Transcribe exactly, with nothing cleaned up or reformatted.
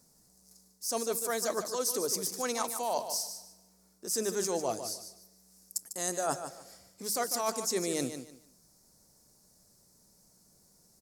some of the friends that were close to us. He was pointing out faults. This individual was. And uh, he would start talking to me, and